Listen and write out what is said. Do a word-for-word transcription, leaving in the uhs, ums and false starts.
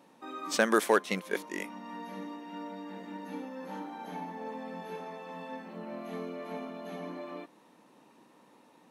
December fourteen fifty.